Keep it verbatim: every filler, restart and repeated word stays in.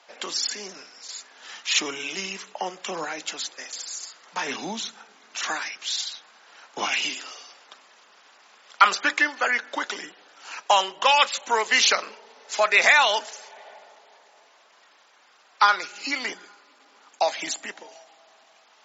to sins should live unto righteousness, by whose stripes were healed. I'm speaking very quickly on God's provision for the health and healing of his people.